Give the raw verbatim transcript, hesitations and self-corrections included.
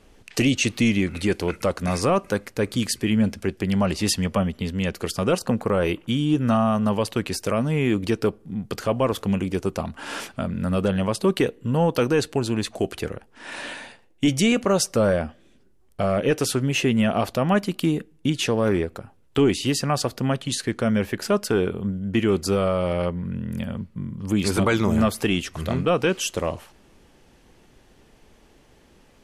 три-четыре где-то вот так назад так, такие эксперименты предпринимались, если мне память не изменяет, в Краснодарском крае и на, на востоке страны, где-то под Хабаровском или где-то там, на Дальнем Востоке, но тогда использовались коптеры. Идея простая. Это совмещение автоматики и человека. То есть, если у нас автоматическая камера фиксации берет за выезд за на, на встречку, угу. там, да, то это штраф.